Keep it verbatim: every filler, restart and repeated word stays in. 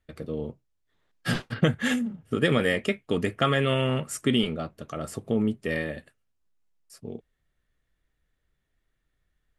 だけど、そうでもね、結構デカめのスクリーンがあったから、そこを見て、そう、